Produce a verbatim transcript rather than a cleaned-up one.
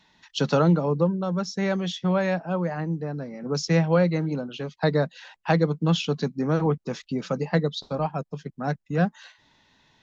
شطرنج او ضمنه، بس هي مش هوايه قوي عندي انا يعني، بس هي هوايه جميله. انا شايف حاجه حاجه بتنشط الدماغ والتفكير، فدي حاجه بصراحه اتفق معاك فيها.